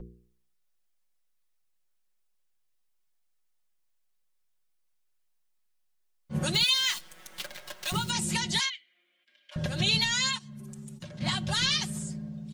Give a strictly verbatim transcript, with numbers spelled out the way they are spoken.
Romina! Lumabas ka dyan! Romina! Labas!